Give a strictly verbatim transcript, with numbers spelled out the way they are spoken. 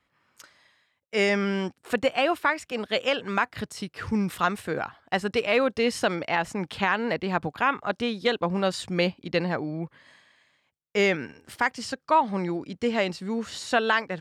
Øhm, for det er jo faktisk en reel magtkritik, hun fremfører. Altså, det er jo det, som er sådan kernen af det her program, og det hjælper hun os med i den her uge. Øhm, faktisk så går hun jo i det her interview så langt, at